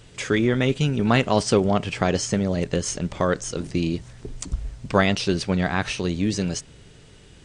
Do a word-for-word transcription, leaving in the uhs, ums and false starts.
tree you're making. You might also want to try to simulate this in parts of the branches when you're actually using this.